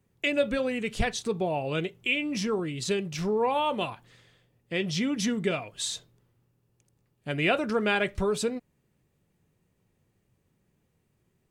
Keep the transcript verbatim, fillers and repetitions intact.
inability to catch the ball and injuries and drama and Juju goes. And the other dramatic person